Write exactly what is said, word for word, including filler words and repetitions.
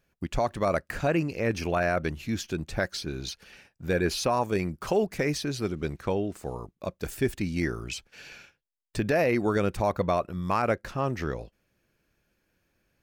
We talked about a cutting-edge lab in Houston, Texas, that is solving cold cases that have been cold for up to fifty years. Today, we're going to talk about mitochondrial